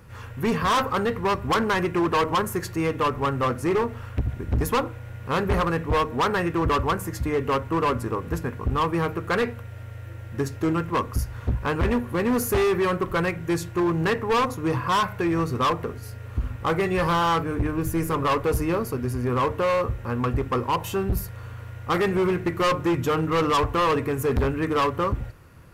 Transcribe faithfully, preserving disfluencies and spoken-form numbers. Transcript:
We have a network one ninety-two dot one sixty-eight dot one dot zero, this one, and we have a network one ninety-two dot one sixty-eight dot two dot zero, this network. Now we have to connect these two networks, and when you when you say we want to connect these two networks, we have to use routers. Again, you have you, you will see some routers here. So this is your router and multiple options. Again, we will pick up the general router, or you can say generic router.